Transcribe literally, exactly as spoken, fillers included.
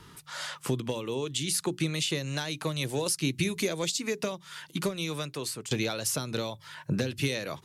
futbolu. Dziś skupimy się na ikonie włoskiej piłki, a właściwie to ikonie Juventusu, czyli Alessandro Del Piero.